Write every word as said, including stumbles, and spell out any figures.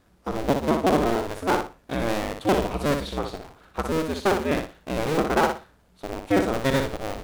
あの、このコロナなんですが、えー、ちょうど発熱しました。発熱したので、えー、今から、その、検査を受けれるところに